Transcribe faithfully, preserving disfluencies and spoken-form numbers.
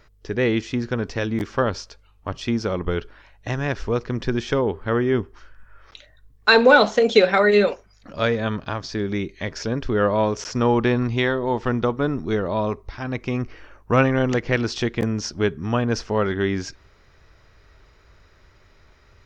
Today she's going to tell you first what she's all about. M F, welcome to the show. How are you? I'm well, thank you. How are you? I am absolutely excellent. We are all snowed in here over in Dublin. We're all panicking, running around like headless chickens with minus four degrees.